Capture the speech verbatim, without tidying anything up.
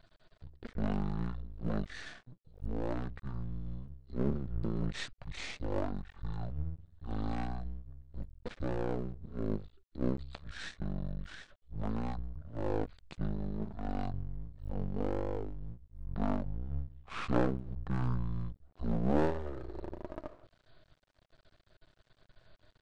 I was riding almost beside him, and a crowd of officers ran after and around them, shouting, "Hurrah!"